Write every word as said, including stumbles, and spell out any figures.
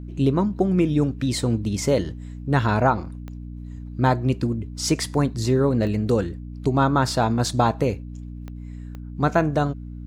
limampu milyong pisong diesel na harang. Magnitude six point zero na lindol, tumama sa Masbate. Matandang